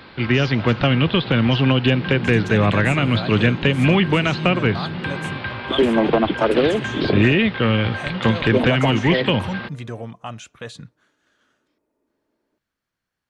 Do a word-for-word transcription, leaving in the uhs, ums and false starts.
El día cincuenta minutos, tenemos un oyente desde Barragán, nuestro oyente. Muy buenas tardes. Sí, muy buenas tardes. Sí, ¿con, con quién tenemos el gusto?